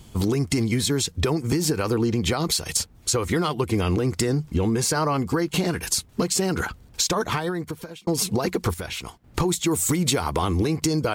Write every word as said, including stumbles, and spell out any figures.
LinkedIn users don't visit other leading job sites. So if you're not looking on LinkedIn, you'll miss out on great candidates like Sandra. Start hiring professionals like a professional. Post your free job on linkedin dot